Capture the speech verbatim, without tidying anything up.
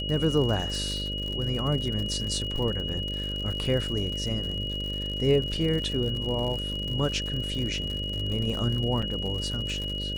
Nevertheless, when the arguments in support of it are carefully examined, they appear to involve much confusion and many unwarrantable assumptions.